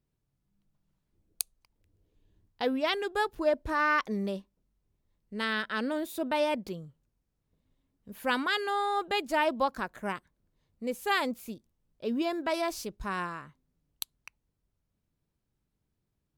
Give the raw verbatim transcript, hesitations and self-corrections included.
Awia no bɛpue paa nnɛ, na ano nso bɛyɛ den. Mframa no bɛgyae bɔ kakra, ne saa nti, ewiem bɛyɛ hye paa.